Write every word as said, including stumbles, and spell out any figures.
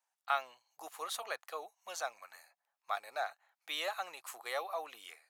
आं गुफुर चकलेटखौ मोजां मोनो मानोना बेयो आंनि खुगायाव आवलियो।